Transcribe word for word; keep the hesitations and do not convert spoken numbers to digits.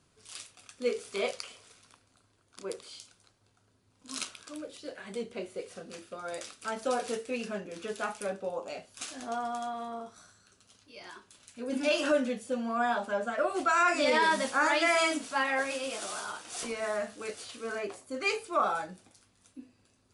lipstick, which, how much did I did pay six hundred for it. I saw it for three hundred just after I bought this. Oh, yeah. It was eight hundred somewhere else. I was like, oh, bargain. Yeah, the prices vary a lot. Yeah, which relates to this one.